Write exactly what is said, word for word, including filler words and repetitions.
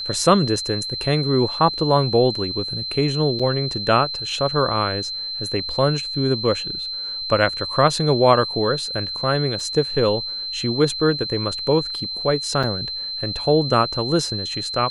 For some distance, the kangaroo hopped along boldly with an occasional warning to Dot to shut her eyes as they plunged through the bushes, but after crossing a watercourse and climbing a stiff hill, she whispered that they must both keep quite silent and told Dot to listen as she stopped